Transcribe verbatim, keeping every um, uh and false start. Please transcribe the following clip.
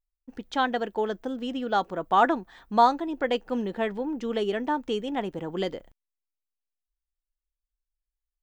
பிச்சாண்டவர் கோலத்தில் வீதியுலா புறப்பாடும் மாங்கனி படைக்கும் நிகழ்வும் ஜூலை இரண்டாம் தேதி நடைபெறவுள்ளது.